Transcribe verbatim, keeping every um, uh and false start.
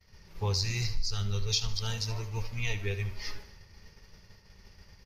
بازی زن داداشم زنگ زد و گفت میای بریم